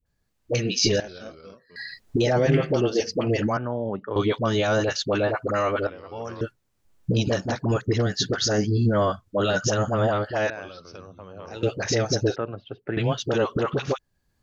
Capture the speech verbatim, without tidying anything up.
en mi ciudad, ¿no? Y era verlo todos los días con mi hermano, o yo cuando llegaba de la escuela era ponerme a ver fútbol, intentar convertirme en Super Saiyajin o, o lanzarnos a Kamehameha, era algo que hacíamos entre todos nuestros primos, pero creo que fue